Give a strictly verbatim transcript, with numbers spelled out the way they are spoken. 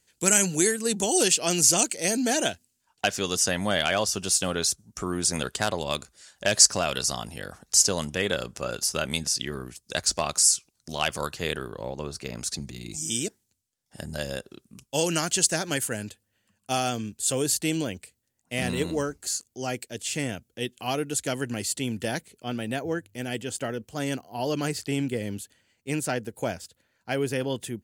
but I'm weirdly bullish on Zuck and Meta. I feel the same way. I also just noticed perusing their catalog, xCloud is on here. It's still in beta, but so that means your Xbox Live Arcade or all those games can be. Yep. And the oh, not just that, my friend. Um, so is Steam Link, and mm. it works like a champ. It auto-discovered my Steam Deck on my network, and I just started playing all of my Steam games inside the Quest. I was able to